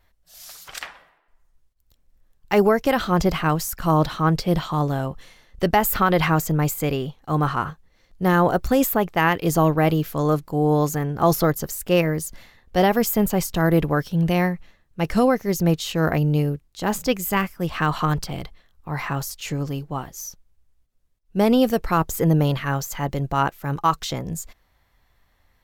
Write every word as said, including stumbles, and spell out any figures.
I work at a haunted house called Haunted Hollow, the best haunted house in my city, Omaha. Now, a place like that is already full of ghouls and all sorts of scares, but ever since I started working there, my coworkers made sure I knew just exactly how haunted our house truly was. Many of the props in the main house had been bought from auctions.